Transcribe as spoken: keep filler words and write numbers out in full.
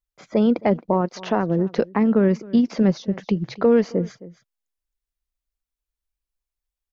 Saint Edwards travel to Angers each semester to teach courses.